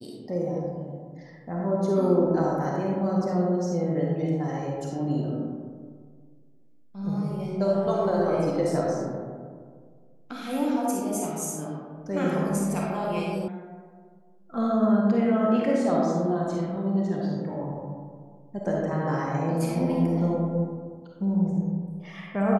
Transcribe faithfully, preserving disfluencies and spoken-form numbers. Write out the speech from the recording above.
对呀，对，然后就啊打电话叫那些人员来处理了，啊，嗯，原都弄了好几来个小时。啊，还要好几个小时哦。那他们对呀，对呀，是找不到原因吗？啊，对啊，一个小时吧，前后一个小时多，要等他来，哦，然后前后一个，弄，嗯，然后